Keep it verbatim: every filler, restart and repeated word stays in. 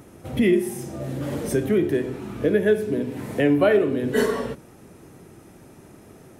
peace, security, enhancement, environment,